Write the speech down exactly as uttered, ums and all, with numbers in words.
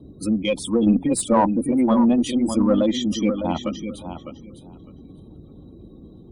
and gets really pissed off if anyone mentions the relationship happened.